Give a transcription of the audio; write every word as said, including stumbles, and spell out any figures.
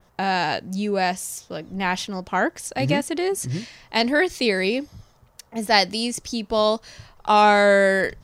uh, U S like national parks, I mm-hmm. guess it is. Mm-hmm. And her theory is that these people are